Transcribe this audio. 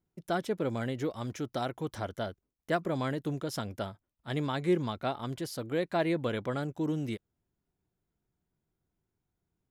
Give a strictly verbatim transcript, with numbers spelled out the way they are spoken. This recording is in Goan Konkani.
ताचे प्रमाणे ज्यो आमच्यो तारखो थारतात, त्या प्रमाणे तुमकां सांगतां, आनी मागीर म्हाका आमचें सगळें कार्य बरेपणान करून दियात.